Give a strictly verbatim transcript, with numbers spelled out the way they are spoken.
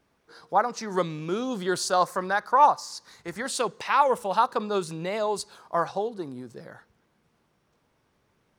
Why don't you remove yourself from that cross? If you're so powerful, how come those nails are holding you there?